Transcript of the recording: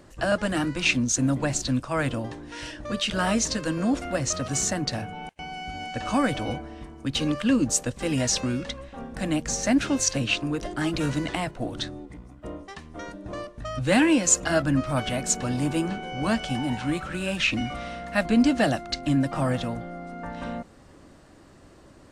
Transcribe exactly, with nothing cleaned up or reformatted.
urban ambitions in the Western Corridor, which lies to the northwest of the centre. The corridor, which includes the Phileas route, connects Central Station with Eindhoven Airport. Various urban projects for living, working and recreation have been developed in the corridor.